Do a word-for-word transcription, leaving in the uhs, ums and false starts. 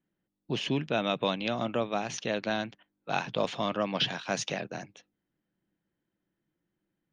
اصول و مبانی آن را وضع کردند و اهداف آن را مشخص کردند.